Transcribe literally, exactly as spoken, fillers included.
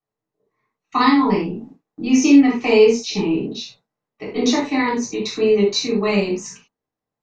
Finally, using the phase change, the interference between the two waves